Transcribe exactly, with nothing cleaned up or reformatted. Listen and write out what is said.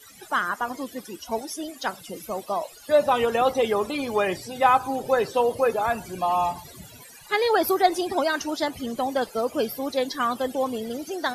法帮助自己重新掌权收购。院长有了解有立委施压部会收贿的案子吗？韩立委苏震清同样出身屏东的阁揆苏贞昌跟多名民进党